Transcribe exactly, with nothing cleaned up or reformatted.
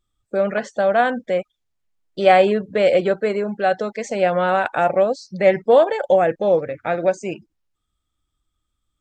fui a un restaurante y ahí ve- yo pedí un plato que se llamaba arroz del pobre o al pobre, algo así.